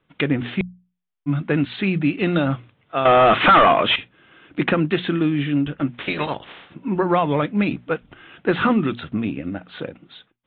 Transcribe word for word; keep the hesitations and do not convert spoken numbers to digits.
get enthusiasm, then see the inner uh, Farage become disillusioned and peel off, rather like me. But there's hundreds of me in that sense.